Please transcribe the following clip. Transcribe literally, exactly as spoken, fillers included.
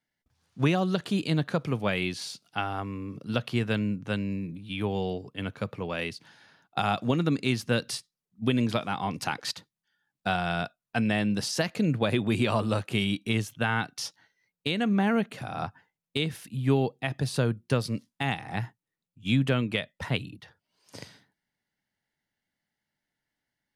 We are lucky in a couple of ways, um, luckier than than you're in a couple of ways. Uh, one of them is that winnings like that aren't taxed. Uh, and then the second way we are lucky is that in America, if your episode doesn't air, you don't get paid.